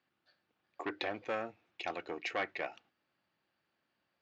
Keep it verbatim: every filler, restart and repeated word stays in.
Cryptantha calicotricha.